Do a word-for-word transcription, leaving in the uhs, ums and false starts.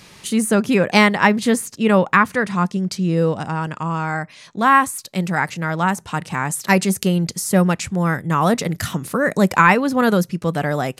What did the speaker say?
She's so cute. And I'm just, you know, after talking to you on our last interaction, our last podcast, I just gained so much more knowledge and comfort. Like I was one of those people that are like,